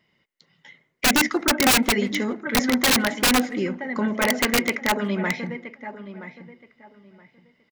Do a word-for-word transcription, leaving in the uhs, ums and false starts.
El disco propiamente dicho resulta demasiado frío como para ser detectado en la imagen.